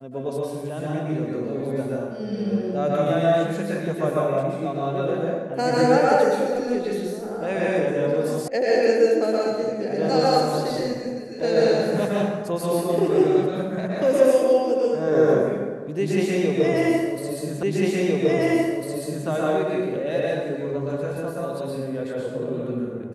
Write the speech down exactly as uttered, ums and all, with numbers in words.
Hani babası oksijen bilmiyordu o yüzden. Hmm. Daha dünyaya yüksek ilk defa gelmiş insanlarla ve... Ha, çok şükür gecesi. Evet, evet. Evet, evet, falan gibi. Yani daha az bir şey. Evet. Sos olmadı. Sos olmadı. Evet. Bir de şey yok. Bir de şey yok. Sizin sahibi diyor ki, eğer buradan kaçarsan sana yaşlı olur.